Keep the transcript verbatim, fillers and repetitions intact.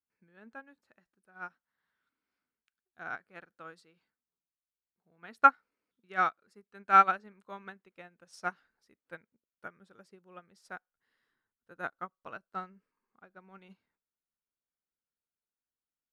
myöntänyt, että tämä ää, kertoisi huumeista. Ja sitten täällä esim. Kommenttikentässä sitten tämmöisellä sivulla, missä tätä kappaletta on aika moni